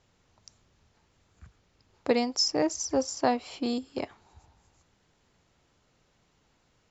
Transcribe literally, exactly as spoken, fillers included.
принцесса софия